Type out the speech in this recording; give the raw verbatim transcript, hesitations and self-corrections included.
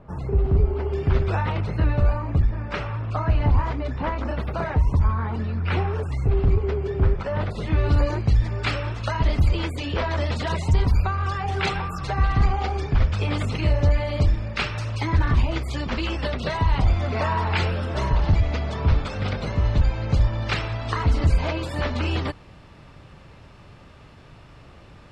Right through. Oh, you had me pegged the first time. You can see the truth, but it's easier to justify what's bad is good, and I hate to be the bad guy. I just hate to be the